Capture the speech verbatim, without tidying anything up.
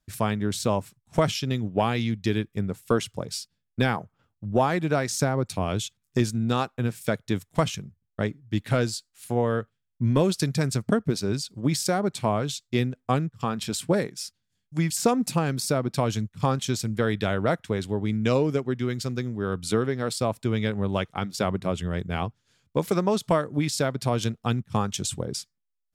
you find yourself questioning why you did it in the first place. Now, why did I sabotage is not an effective question, right? Because for most intents and purposes, we sabotage in unconscious ways. We sometimes sabotage in conscious and very direct ways where we know that we're doing something, we're observing ourselves doing it, and we're like, I'm sabotaging right now. But for the most part, we sabotage in unconscious ways.